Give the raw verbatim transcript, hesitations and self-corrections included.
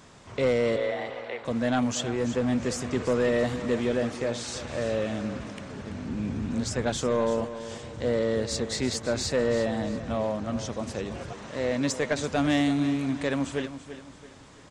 Eh, condenamos evidentemente este tipo de, de violencias, eh, en este caso eh, sexistas eh, no, no noso concello. Eh, neste caso tamén queremos felicitar